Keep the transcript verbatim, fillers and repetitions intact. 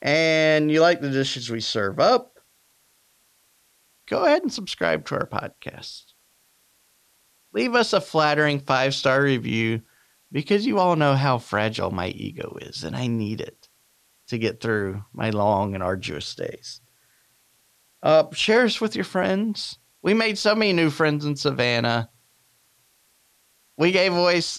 and you like the dishes we serve up, go ahead and subscribe to our podcast. Leave us a flattering five-star review because you all know how fragile my ego is, and I need it to get through my long and arduous days. Uh, share us with your friends. We made so many new friends in Savannah. We gave away